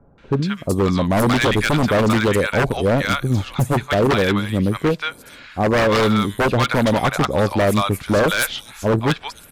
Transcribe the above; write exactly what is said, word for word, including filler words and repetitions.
Tim, also also meine Liga hatte schon und deine Liga hatte auch er. Ich bin wahrscheinlich beide, weil ich nicht mehr möchte. Aber ähm, ich wollte halt schon meine Akkus aufladen für Splash. Aber ich wusste